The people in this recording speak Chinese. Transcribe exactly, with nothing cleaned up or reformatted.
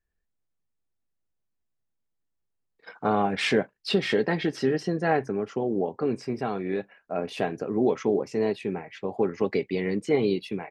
啊，是，确实。但是其实现在怎么说，我更倾向于，呃，选择如果说我现在去买车，或者说给别人建议去买